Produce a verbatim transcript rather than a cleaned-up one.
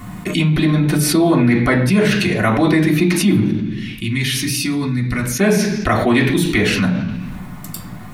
имплементационной поддержки работает эффективно, и межсессионный процесс проходит успешно.